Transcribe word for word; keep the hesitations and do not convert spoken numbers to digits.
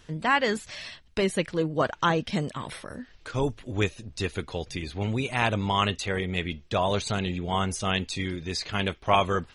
And that is basically what I can offer. Cope with difficulties. When we add a monetary, maybe dollar sign or yuan sign to this kind of proverb,